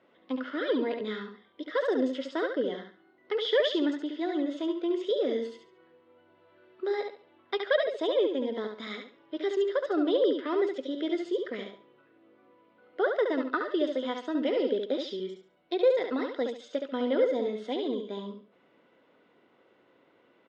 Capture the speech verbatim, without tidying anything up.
and crying right now because of Mister Sakuya. I'm sure she must be feeling the same things he is. But I couldn't say anything about that because Mikoto made me promise to keep it a secret. Both of them obviously have some very big issues. It isn't my place to stick my nose in and say anything.